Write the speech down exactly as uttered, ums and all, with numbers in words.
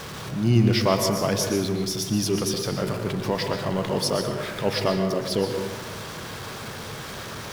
nie eine Schwarz- und Weiß-Lösung. Es ist nie so, dass ich dann einfach mit dem Vorschlaghammer drauf sage, draufschlage und sage, so,